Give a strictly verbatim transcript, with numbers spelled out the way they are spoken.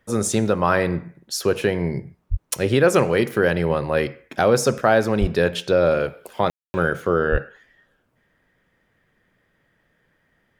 doesn't seem to mind switching. Like, he doesn't wait for anyone. Like, I was surprised when he ditched uh Hans Zimmer for